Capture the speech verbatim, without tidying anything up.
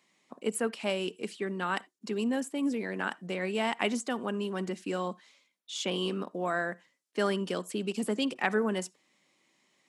It's okay if you're not doing those things or you're not there yet. I just don't want anyone to feel shame or feeling guilty, because I think everyone is